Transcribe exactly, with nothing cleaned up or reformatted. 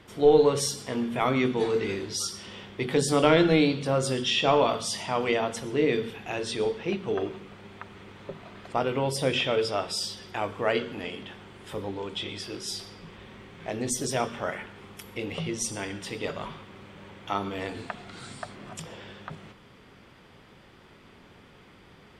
flawless and valuable it is, because not only does it show us how we are to live as your people, but it also shows us our great need for the Lord Jesus. And this is our prayer in his name together. Amen.